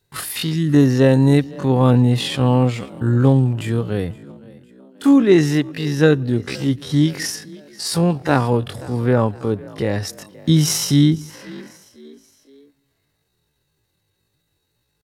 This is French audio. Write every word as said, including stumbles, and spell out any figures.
Au fil des années pour un échange longue durée. Tous les épisodes de ClickX sont à retrouver en podcast ici